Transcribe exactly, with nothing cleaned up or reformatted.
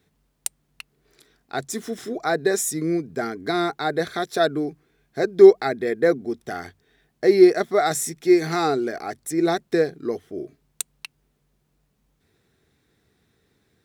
Ati ƒuƒu aɖe si ŋu da gã aɖe xatsa ɖo hedo aɖe ɖe gota eye eƒe asike hã le ati la te lɔƒo.